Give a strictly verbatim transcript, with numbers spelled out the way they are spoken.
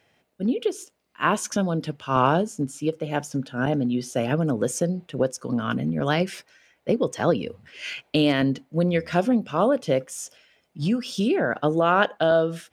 When you just ask someone to pause and see if they have some time and you say, I want to listen to what's going on in your life, they will tell you. And when you're covering politics, you hear a lot of